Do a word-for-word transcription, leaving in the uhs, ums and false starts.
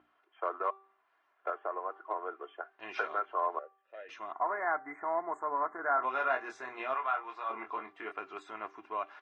انشالله در سلامت کامل باشن. انشالله. شما باید خواهش می‌کنم. آقای عبدی، شما مسابقات در واقع رده سنی‌ها رو برگزار می‌کنید توی فدراسیون فوتبال.